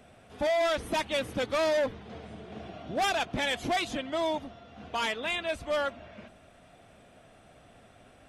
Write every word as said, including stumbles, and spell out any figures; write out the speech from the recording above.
Four seconds to go. What a penetration move by Landesberg.